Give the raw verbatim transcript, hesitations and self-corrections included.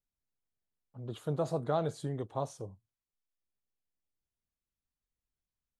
Und ich finde, das hat gar nicht zu ihm gepasst. So.